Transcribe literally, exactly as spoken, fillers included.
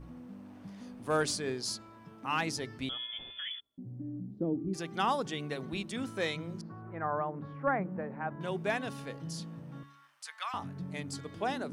versus Isaac being. So he's acknowledging that we do things in our own strength that have no benefit to God and to the plan of